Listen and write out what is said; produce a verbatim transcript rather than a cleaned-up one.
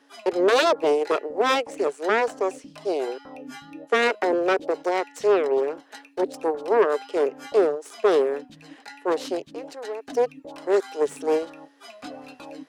It may be that Rags has lost his hair, fat and lepidopteria, which the world can ill spare, for she interrupted breathlessly.